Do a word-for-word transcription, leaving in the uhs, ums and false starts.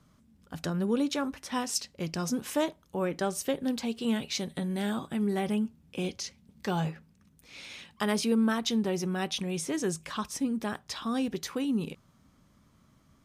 I've done the woolly jumper test, it doesn't fit, or it does fit and I'm taking action, and now I'm letting it go. And as you imagine those imaginary scissors cutting that tie between you,